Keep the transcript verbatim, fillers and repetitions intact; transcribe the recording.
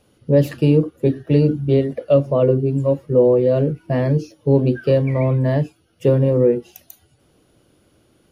Vesque quickly built a following of loyal fans who became known as Johnny Reds.